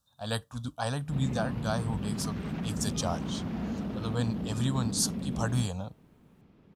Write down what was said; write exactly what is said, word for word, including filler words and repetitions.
I like to do, I like to be that guy who takes a, takes a charge. मतलब when everyone सबकी फट गई है ना